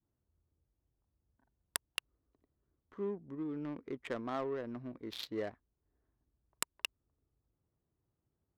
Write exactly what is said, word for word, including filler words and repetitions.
Pool blue no atwa m'awura no ho ahyia.